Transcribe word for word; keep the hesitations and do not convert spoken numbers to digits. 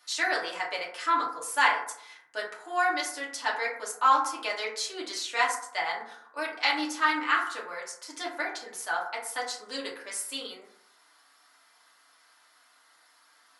surely have been a comical sight, but poor Mister Tebrick was altogether too distressed then, or at any time afterwards, to divert himself at such ludicrous scene.